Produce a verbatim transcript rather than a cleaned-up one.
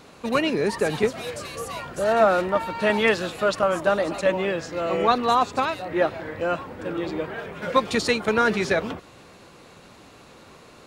Winning this, don't you? Uh, not for ten years. It's the first time I've done it in ten years. So. And won last time? Yeah, yeah, ten years ago. You booked your seat for ninety-seven?